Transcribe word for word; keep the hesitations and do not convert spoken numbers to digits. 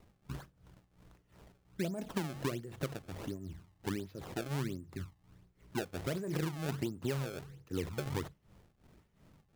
La marcha inicial de esta canción comienza suavemente y a pesar del ritmo puntual que los bajos